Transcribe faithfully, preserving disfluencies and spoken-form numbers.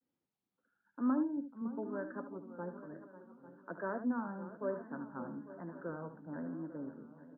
Among these people were a couple of cyclists, a gardener unemployed sometimes, and a girl carrying a baby.